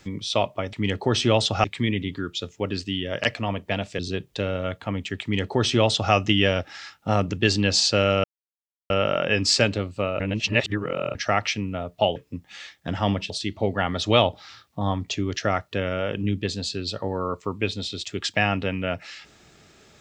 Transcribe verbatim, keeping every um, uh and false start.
sought by the community. Of course, you also have community groups of what is the uh, economic benefit is it uh, coming to your community. Of course, you also have the uh, uh, the business uh, uh, incentive uh, and uh, attraction uh, policy and, and how much you'll see program as well um, to attract uh, new businesses or for businesses to expand and. Uh,